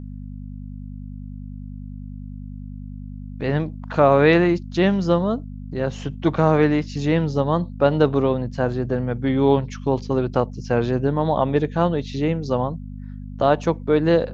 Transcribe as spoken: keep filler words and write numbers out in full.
Benim kahveyle içeceğim zaman ya sütlü kahveyle içeceğim zaman ben de brownie tercih ederim. Ya bir yoğun çikolatalı bir tatlı tercih ederim ama americano içeceğim zaman daha çok böyle